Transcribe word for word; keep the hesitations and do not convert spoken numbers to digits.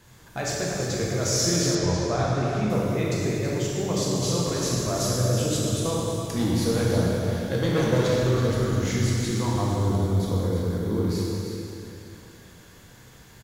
A expectativa é que ela seja aprovada e finalmente tenhamos uma solução para esse impasse. Não é justo, Gustavo? Isso, é verdade. É bem verdade que todas as justiça precisam honrar os vereadores.